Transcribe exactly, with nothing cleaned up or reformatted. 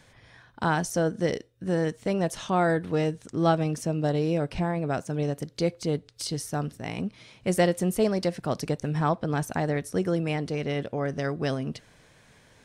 Uh, so the the thing that's hard with loving somebody or caring about somebody that's addicted to something is that it's insanely difficult to get them help unless either it's legally mandated or they're willing to.